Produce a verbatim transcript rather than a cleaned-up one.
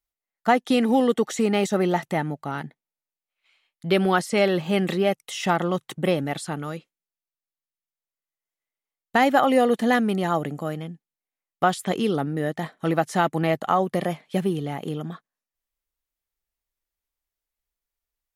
Kaikkiin hullutuksiin ei sovi lähteä mukaan. Demoiselle Henriette Charlotte Bremer sanoi. Päivä oli ollut lämmin ja aurinkoinen. Vasta illan myötä olivat saapuneet autere ja viileä ilma.